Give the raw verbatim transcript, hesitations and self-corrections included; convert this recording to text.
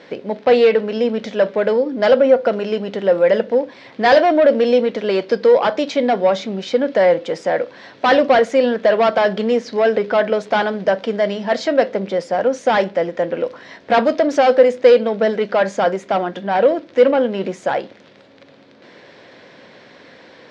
ముప్పై ఏడు మిల్లీమీటర్ల పొడవు, నలభై ఒక్క మిల్లీమీటర్ల వెడల్పు, నలభై మూడు మిల్లీమీటర్ల ఎత్తుతో అతి చిన్న వాషింగ్ మిషన్ తయారు చేశాడు. పలు పరిశీలనల తర్వాత గిన్నీస్ వరల్డ్ రికార్డులో స్థానం దక్కిందని హర్షం వ్యక్తం చేశారు సాయి తల్లిదండ్రులు. ప్రభుత్వం సహకరిస్తే నోబెల్ రికార్డు సాధిస్తామంటున్నారు తిరుమల నీడి సాయి.